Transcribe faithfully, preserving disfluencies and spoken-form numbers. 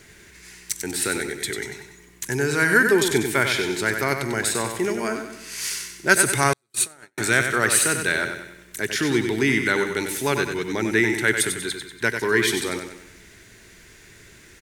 and sending it to me. And as I heard those confessions, I thought to myself, you know what? That's a positive sign, because after I said that, I truly believed I would have been flooded with mundane types of declarations on